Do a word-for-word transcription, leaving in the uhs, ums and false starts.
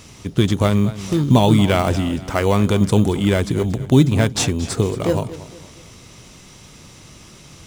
对这款贸易啦，还是台湾跟中国依赖这个不一定太清楚了哈。